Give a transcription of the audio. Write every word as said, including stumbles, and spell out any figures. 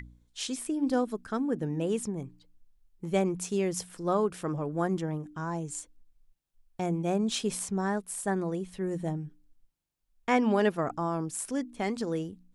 She seemed overcome with amazement. Then tears flowed from her wondering eyes. And then she smiled sunnily through them. And one of her arms slid tenderly